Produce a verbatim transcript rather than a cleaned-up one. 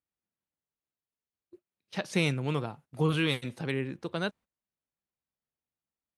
せんえんのものがごじゅうえんで食べれるとかなっ